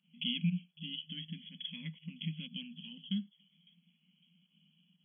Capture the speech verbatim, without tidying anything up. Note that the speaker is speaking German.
geben, die ich durch den Vertrag von Lissabon brauche?